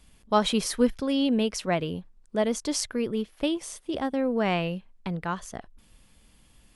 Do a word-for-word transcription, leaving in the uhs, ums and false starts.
While she swiftly makes ready, let us discreetly face the other way and gossip.